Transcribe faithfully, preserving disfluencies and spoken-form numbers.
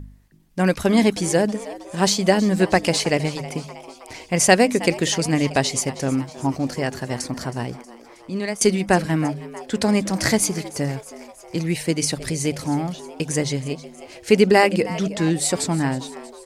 Dans le premier épisode, Rachida ne veut pas cacher la vérité. Elle savait que quelque chose n'allait pas chez cet homme, rencontré à travers son travail. Il ne la séduit pas vraiment, tout en étant très séducteur. Il lui fait des surprises étranges, exagérées, fait des blagues douteuses sur son âge.